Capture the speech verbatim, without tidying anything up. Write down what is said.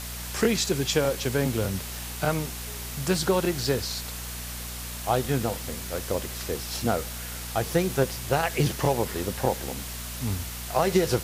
Priest of the Church of England, um, does God exist? I do not think that God exists, no. I think that that is probably the problem. Mm. Ideas of